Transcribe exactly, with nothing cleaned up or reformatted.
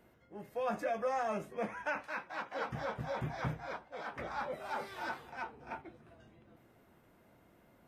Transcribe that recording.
Um forte abraço!